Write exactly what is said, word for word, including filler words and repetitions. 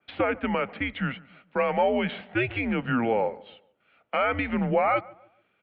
cite to my teachers, for I'm always thinking of your laws. I'm even wise